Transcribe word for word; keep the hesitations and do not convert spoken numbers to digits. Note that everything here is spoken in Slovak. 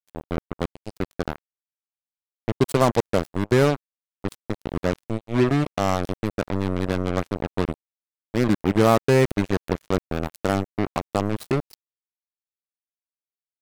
Pokud se vám podcast líbil, pusťte si další díly a řekněte o něm lidem ve vašem okolí. Nejlíp uděláte, když je pošlete na stránku Atamusic,